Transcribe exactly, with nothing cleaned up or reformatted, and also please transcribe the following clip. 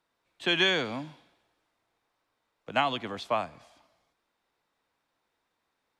to do. But now look at verse five.